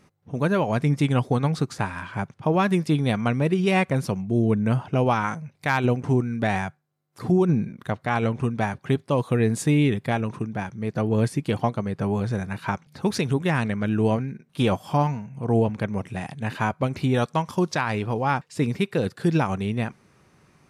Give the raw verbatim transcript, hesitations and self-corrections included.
ผมก็จะบอกว่าจริงๆเราควรต้องศึกษาครับเพราะว่าจริงๆเนี่ยมันไม่ได้แยกกันสมบูรณ์เนาะระหว่างการลงทุนแบบหุ้นกับการลงทุนแบบคริปโตเคอเรนซีหรือการลงทุนแบบเมตาเวิร์สที่เกี่ยวข้องกับเมตาเวิร์สนะครับทุกสิ่งทุกอย่างเนี่ยมันล้วนเกี่ยวข้องรวมกันหมดแหละนะครับบางทีเราต้องเข้าใจเพราะว่าสิ่งที่เกิดขึ้นเหล่านี้เนี่ย